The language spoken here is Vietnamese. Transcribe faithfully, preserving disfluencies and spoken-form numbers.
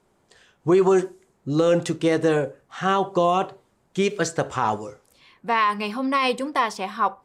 We will learn together how God gives us the power. Và ngày hôm nay chúng ta sẽ học